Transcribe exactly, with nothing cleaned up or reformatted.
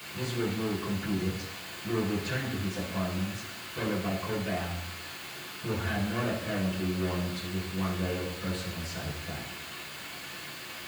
Mister Blue competed. Blue returned to his apartment, followed by Colbert, who had not apparently warmed with one ray of personal satisfaction.